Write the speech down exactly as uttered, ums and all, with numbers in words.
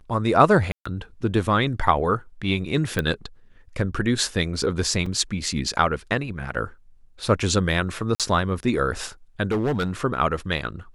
On the other hand, the divine power, being infinite, can produce things of the same species out of any matter, such as a man from the slime of the earth, and a woman from out of man.